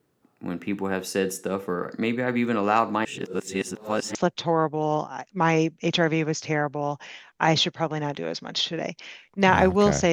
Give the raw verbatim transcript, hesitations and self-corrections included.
when people have said stuff, or maybe I've even allowed my shit. Let's see, it's slept horrible. My H R V was terrible. I should probably not do as much today. Now, I will Okay. say